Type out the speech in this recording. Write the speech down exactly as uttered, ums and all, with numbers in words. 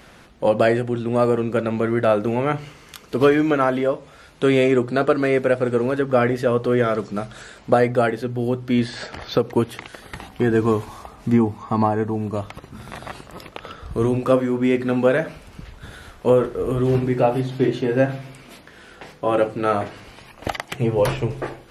और भाई से पूछ लूँगा, अगर उनका नंबर भी डाल दूंगा मैं, तो कोई भी मना लिया हो तो यहीं रुकना। पर मैं ये प्रेफर करूँगा जब गाड़ी से आओ तो यहाँ रुकना। बाइक गाड़ी से बहुत पीस सब कुछ। ये देखो व्यू हमारे रूम का, रूम का व्यू भी एक नंबर है और रूम भी काफ़ी स्पेशियस है। और अपना ये वॉशरूम